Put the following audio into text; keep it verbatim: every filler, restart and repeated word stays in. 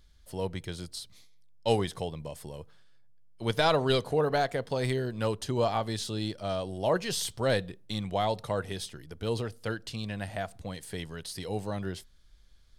Buffalo because it's always cold in Buffalo. Without a real quarterback at play here, no Tua, obviously. Uh, largest spread in wild card history. The Bills are thirteen and a half point favorites. The over-under is